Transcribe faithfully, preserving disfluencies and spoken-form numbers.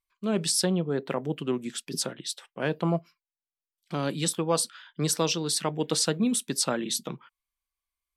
но обесценивает работу других специалистов. Поэтому, если у вас не сложилась работа с одним специалистом,